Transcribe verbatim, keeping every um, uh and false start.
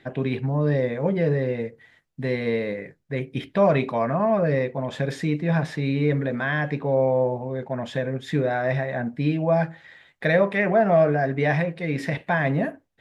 a turismo de, oye, de, de, de histórico, ¿no? De conocer sitios así emblemáticos, de conocer ciudades eh, antiguas. Creo que, bueno, la- el viaje que hice a España.